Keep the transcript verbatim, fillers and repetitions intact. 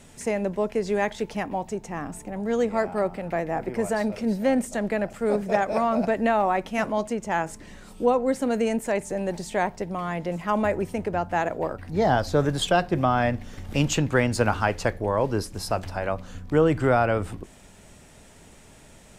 say in the book is you actually can't multitask, and I'm really yeah, heartbroken by that because I'm convinced I'm going to prove that wrong, but no, I can't multitask. What were some of the insights in The Distracted Mind, and how might we think about that at work? Yeah, so The Distracted Mind, Ancient Brains in a High-Tech World is the subtitle, really grew out of